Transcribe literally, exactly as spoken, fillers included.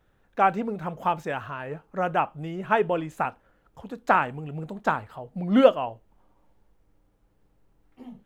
การที่มึงทำความเสียหายระดับนี้ให้บริษัทเขาจะจ่ายมึงหรือมึงต้องจ่ายเขามึงเลือกเอา